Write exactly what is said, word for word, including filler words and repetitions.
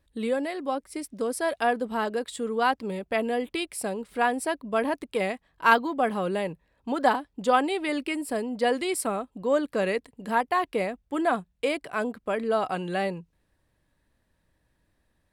Lionel बौक्सिस दोसर अर्धभागक शुरुआतमे पेनल्टीक सङ्ग फ्रांसक बढ़तकेँ आगू बढ़ौलनि मुदा जॉनी विल्किंसन जल्दीसँ गोल करैत घाटाकेँ पुनः एक अङ्क पर लऽ अनलनि।